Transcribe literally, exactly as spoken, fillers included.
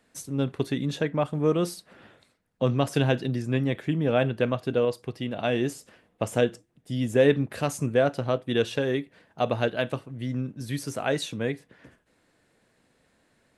einen Proteinshake machen würdest und machst den halt in diesen Ninja Creamy rein und der macht dir daraus Protein-Eis, was halt dieselben krassen Werte hat wie der Shake, aber halt einfach wie ein süßes Eis schmeckt.